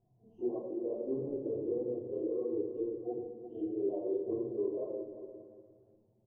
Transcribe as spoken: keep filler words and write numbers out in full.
Su aplicación extendió en el periodo de tiempo en que la región hizo cambios.